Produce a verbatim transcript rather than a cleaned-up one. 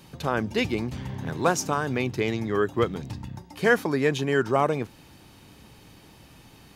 time digging and less time maintaining your equipment. Carefully engineered routing of